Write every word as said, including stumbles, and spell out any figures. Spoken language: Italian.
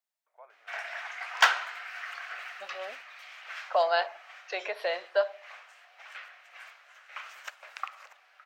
Uh-huh. Come? Cioè, in che senso?